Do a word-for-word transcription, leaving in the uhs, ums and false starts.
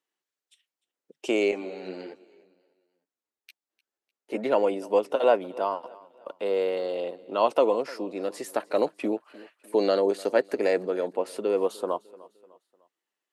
Che mhmm che diciamo gli svolta la vita, ehm, una volta conosciuti non si staccano più, fondano questo Fight Club che è un posto dove possono